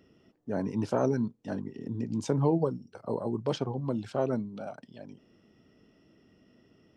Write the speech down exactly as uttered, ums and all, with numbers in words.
يعني إن فعلًا يعني إن الإنسان هو ال أو أو البشر هم اللي فعلًا يعني